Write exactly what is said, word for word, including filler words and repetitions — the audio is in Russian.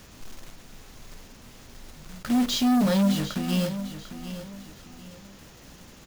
включи мэджик ви.